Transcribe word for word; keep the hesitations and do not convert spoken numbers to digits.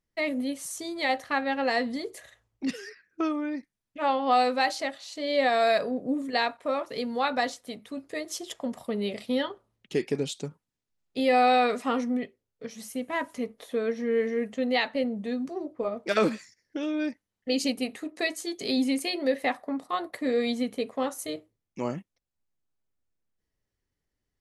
faire des signes à travers la vitre. Ah ouais. Genre, euh, va chercher euh, ou ouvre la porte. Et moi, bah, j'étais toute petite, je comprenais rien. Que- Quel âge t'as? Et euh, enfin, je me, je sais pas, peut-être euh, je, je tenais à peine debout, quoi. Ah ouais. Ah ouais. Mais j'étais toute petite et ils essayaient de me faire comprendre qu'ils étaient coincés. Ouais.